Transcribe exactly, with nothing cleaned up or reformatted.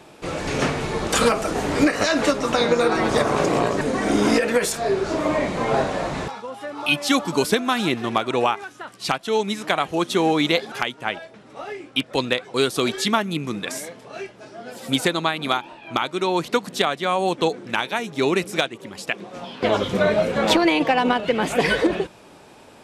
타갔다.ちょっと高くなってきちゃう。やりました。いちおくごせんまんえんのマグロは社長自ら包丁を入れ解体。いっぽんでおよそいちまんにんぶんです。店の前にはマグロを一口味わおうと長い行列ができました。去年から待ってました。